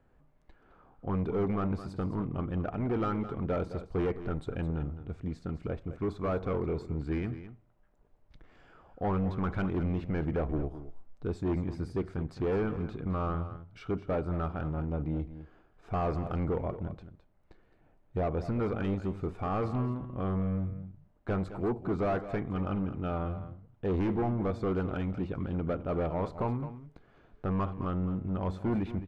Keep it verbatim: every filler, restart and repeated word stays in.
Und irgendwann ist es dann unten am Ende angelangt und da ist das Projekt dann zu Ende. Da fließt dann vielleicht ein Fluss weiter oder es ist ein See. Und man kann eben nicht mehr wieder hoch. Deswegen ist es sequenziell und immer schrittweise nacheinander die Phasen angeordnet. Ja, was sind das eigentlich so für Phasen? Ähm, ganz grob gesagt fängt man an mit einer Erhebung, was soll denn eigentlich am Ende dabei rauskommen? Dann macht man einen ausführlichen